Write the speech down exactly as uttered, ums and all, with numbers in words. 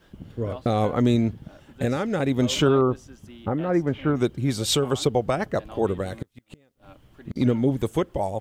Right. Uh, I mean, and I'm not even sure. I'm not even sure that he's a serviceable backup quarterback. If you can't, you know, move the football.